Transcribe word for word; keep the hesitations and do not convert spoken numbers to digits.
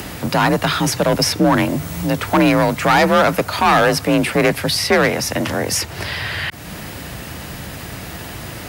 died at the hospital this morning. The twenty-year-old driver of the car is being treated for serious injuries.